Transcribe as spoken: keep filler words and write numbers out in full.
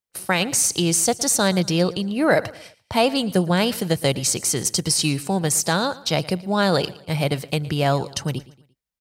Franks is set to sign a deal in Europe, paving the way for the thirty-sixers to pursue former star Jacob Wiley ahead of N B L twenty.